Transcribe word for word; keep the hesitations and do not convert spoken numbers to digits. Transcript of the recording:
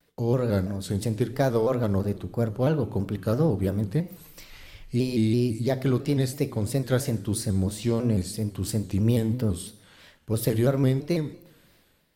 órgano, sin sentir cada órgano de tu cuerpo, algo complicado, obviamente. Y ya que lo tienes, te concentras en tus emociones, en tus sentimientos. Posteriormente,